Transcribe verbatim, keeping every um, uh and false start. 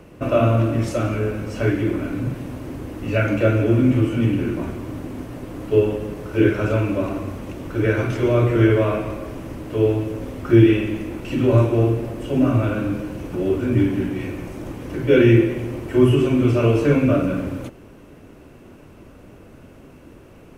따뜻한 일상을 살기 원하는 이장기한 모든 교수님들과 또 그들의 가정과 그들의 학교와 교회와 또 그들이 기도하고 소망하는 모든 일들 위해 특별히 교수 선교사로 세움받는